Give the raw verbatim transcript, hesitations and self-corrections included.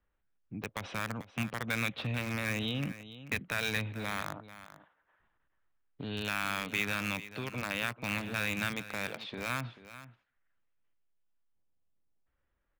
de pasar un par de noches en Medellín. ¿Qué tal es la, la vida nocturna allá? ¿Cómo es la dinámica de la ciudad?